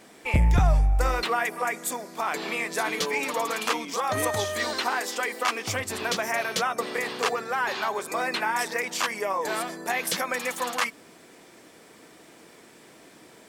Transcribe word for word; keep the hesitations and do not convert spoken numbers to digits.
Thug life like Tupac. Me and Johnny V rolling new drops off a few pots. Straight from the trenches, never had a lot, but been through a lot. Now it's Mud Nine J Trios. Packs coming in from Rio.